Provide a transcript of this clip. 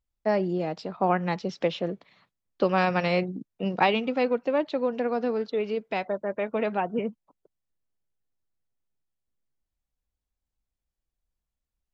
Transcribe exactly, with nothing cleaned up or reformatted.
একটা ইয়ে আছে, হর্ন আছে স্পেশাল। তোমার মানে আইডেন্টিফাই করতে পারছো কোনটার কথা বলছো? ওই যে প্যা প্যা প্যা প্যা করে বাজে।